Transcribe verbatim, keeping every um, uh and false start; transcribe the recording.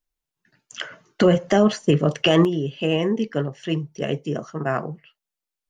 Dyweda wrthi fod gen i hen ddigon o ffrindiau diolch yn fawr.